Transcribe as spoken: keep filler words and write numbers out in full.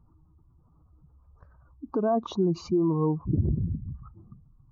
Утраченный символ.